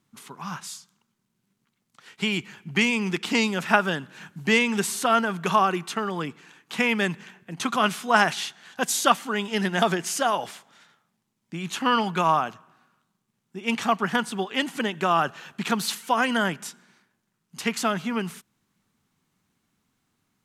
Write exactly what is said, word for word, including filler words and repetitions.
for us. He, being the King of heaven, being the Son of God eternally, came and, and took on flesh. That's suffering in and of itself. The eternal God, the incomprehensible, infinite God, becomes finite, takes on human